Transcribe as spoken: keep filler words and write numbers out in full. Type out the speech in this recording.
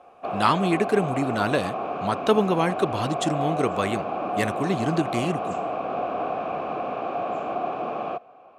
நாம எடுக்கிற முடிவுனால மத்தவங்க வாழ்க்கை பாதிச்சிருமோங்கிற பயம் எனக்குள்ள இருந்துகிட்டே இருக்கும்.